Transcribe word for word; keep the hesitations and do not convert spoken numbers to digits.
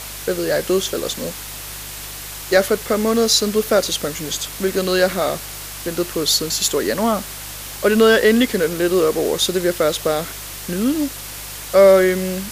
hvad ved jeg, dødsfald og sådan noget. Jeg er for et par måneder siden blevet førtidspensionist, hvilket er noget, jeg har ventet på siden sidste år i januar. Og det er noget, jeg endelig kan nå den lettet op over, så det vil jeg faktisk bare nyde nu. Og øhm,